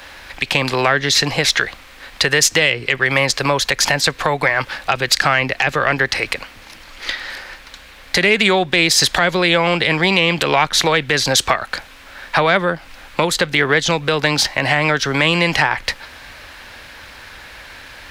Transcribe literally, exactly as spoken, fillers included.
became the largest in history. To this day, it remains the most extensive program of its kind ever undertaken. Today, the old base is privately owned and renamed the Lochsloy Business Park. However, most of the original buildings and hangars remain intact.